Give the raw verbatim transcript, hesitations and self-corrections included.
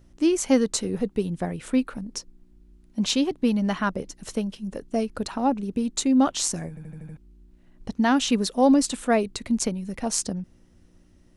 These hitherto had been very frequent, and she had been in the habit of thinking that they could hardly be too much so. But now she was almost afraid to continue the custom.